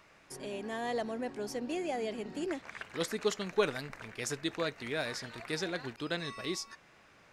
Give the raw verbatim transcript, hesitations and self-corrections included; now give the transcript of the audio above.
Eh, nada del amor me produce envidia de Argentina. Los ticos concuerdan en que este tipo de actividades enriquece la cultura en el país.